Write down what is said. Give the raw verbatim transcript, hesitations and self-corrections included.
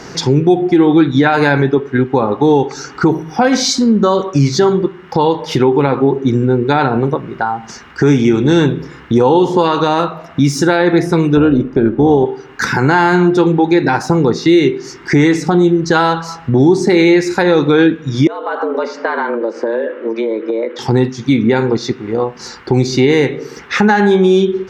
정복 기록을 이야기함에도 불구하고 그 훨씬 더 이전부터 기록을 하고 있는가라는 겁니다. 그 이유는 여호수아가 이스라엘 백성들을 이끌고 가나안 정복에 나선 것이 그의 선임자 모세의 사역을 이어받은 것이다라는 것을 우리에게 전해주기 위한 것이고요. 동시에 하나님이